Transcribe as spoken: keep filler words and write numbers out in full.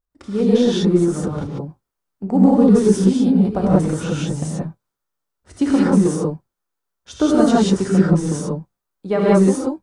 Еле шевелился во рту. Губы были сухими и потрескавшимися. В тихом лесу. Что значит в тихом лесу? Я в лесу?